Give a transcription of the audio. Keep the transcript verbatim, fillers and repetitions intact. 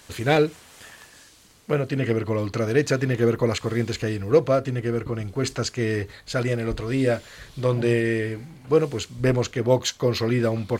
Al final, bueno, tiene que ver con la ultraderecha, tiene que ver con las corrientes que hay en Europa, tiene que ver con encuestas que salían el otro día, donde, bueno, pues vemos que Vox consolida un porcentaje